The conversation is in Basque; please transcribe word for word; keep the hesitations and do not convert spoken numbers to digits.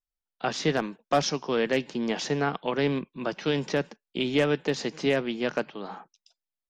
Hasieran pasoko eraikina zena orain batzuentzat hilabetez etxea bilakatu da.